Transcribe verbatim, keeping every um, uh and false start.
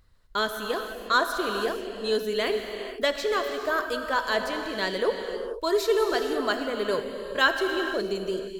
Asia, Australia, New Zealand, దక్షిణాఫ్రికా ఇంకా అర్జెంటీనాలలో పురుషులు మరియు మహిళలలో ప్రాచుర్యం పొందింది.